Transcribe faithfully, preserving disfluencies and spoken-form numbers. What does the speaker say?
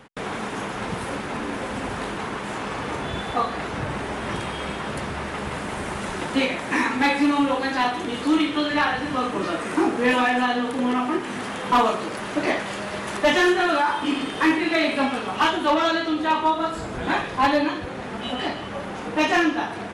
ठीक आहे, मॅक्झिमम लोकांच्या हात इथून इथं जरी आले तरी भरपूर जाते, वेळ व्हायला आले लोक म्हणून आपण आवडतो. ओके, त्याच्यानंतर बघा आणखी काही एक्झाम्पल, हात जवळ आले तुमच्या आपोआपच आले ना. ओके, त्याच्यानंतर